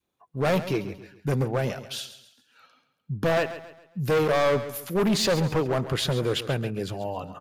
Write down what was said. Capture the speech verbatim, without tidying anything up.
ranking than the Rams. But they are forty-seven point one percent of their spending is on